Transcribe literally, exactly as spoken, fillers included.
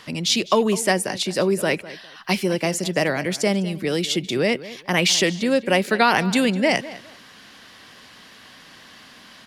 And she always says that. She's always like, I feel like I have such a better understanding. You really should do it. And I should do it, but I forgot I'm doing this.